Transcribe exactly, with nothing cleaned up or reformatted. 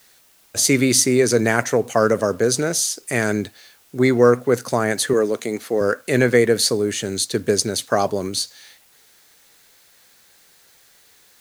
C V C is a natural part of our business, and we work with clients who are looking for innovative solutions to business problems.